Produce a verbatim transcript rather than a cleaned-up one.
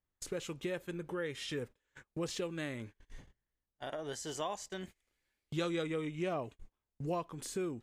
Special guest in the gray shift. What's your name? Uh, this is Austin. Yo, yo, yo, yo. Welcome to